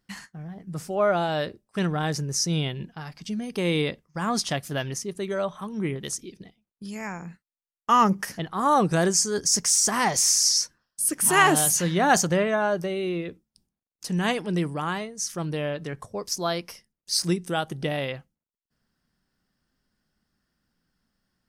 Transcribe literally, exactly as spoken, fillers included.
All right. Before uh, Quinn arrives in the scene, uh, could you make a rouse check for them to see if they grow hungrier this evening? Yeah. Onk. An onk. That is a success. Success. Uh, so yeah. So they uh, they tonight when they rise from their their corpse-like sleep throughout the day,